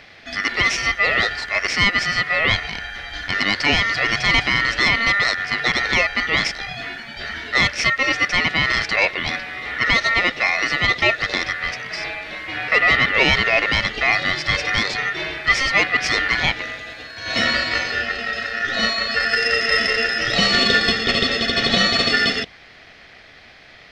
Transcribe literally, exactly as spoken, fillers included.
To the places of our rents are the services of our own. And there are times when the telephone is not in the beds of having not been dressed. And simple as the telephone is to operate, the making of a car is a very complicated business. Had we been told of automatic cars' destination, this is what would seem to happen.